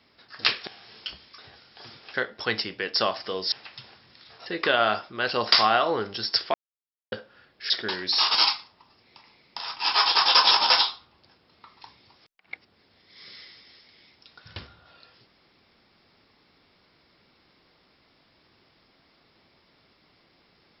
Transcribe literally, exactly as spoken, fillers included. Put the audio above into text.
pointy bits off those. Take a metal file and just file the screws.